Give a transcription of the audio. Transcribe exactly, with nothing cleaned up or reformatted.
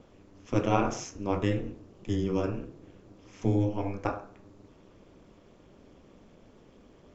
Firdaus Nordin, Lee Wen, Foo Hong Tatt.